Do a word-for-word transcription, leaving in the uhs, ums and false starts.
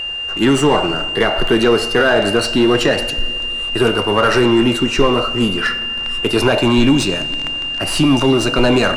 Иллюзорно. Тряпка то и дело стирает с доски его части. И только по выражению лиц ученых видишь. Эти знаки не иллюзия, а символы закономерности.